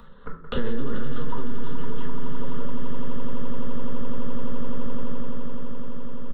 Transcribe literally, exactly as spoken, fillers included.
Calado a deux cents communes de situation.